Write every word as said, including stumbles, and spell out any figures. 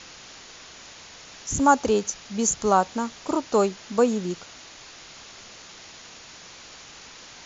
смотреть бесплатно крутой боевик